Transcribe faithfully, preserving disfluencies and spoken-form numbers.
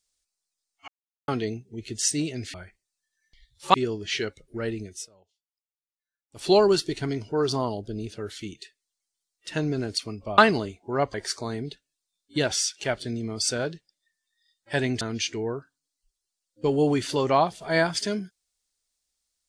Surrounding, we could see and feel the ship righting itself. The floor was becoming horizontal beneath our feet. Ten minutes went by. Finally, we're up, I exclaimed. Yes, Captain Nemo said, heading to the lounge door. But will we float off? I asked him.